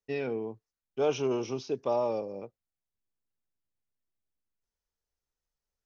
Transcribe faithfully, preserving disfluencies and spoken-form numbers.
Et, euh, là, je, je sais pas. euh,